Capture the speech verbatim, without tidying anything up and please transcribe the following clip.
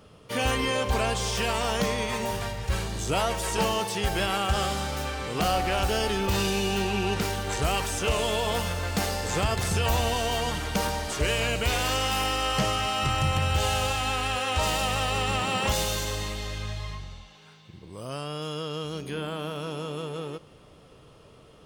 Не прощай, за все тебя благодарю, за все, за все тебя. Благодарю.